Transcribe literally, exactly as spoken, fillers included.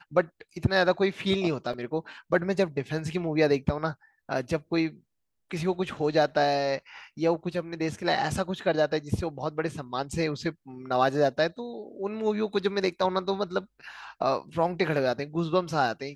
But इतना ज्यादा कोई फील नहीं होता मेरे को। बट मैं जब डिफेंस की मूवियाँ देखता हूँ ना, अ, जब कोई किसी को कुछ हो जाता है या वो कुछ अपने देश के लिए ऐसा कुछ कर जाता है जिससे वो बहुत बड़े सम्मान से उसे नवाजा जाता है, तो उन मूवियों को जब मैं देखता हूँ ना, तो मतलब रोंगटे खड़े हो जाते हैं, गूजबम्स आ जाते हैं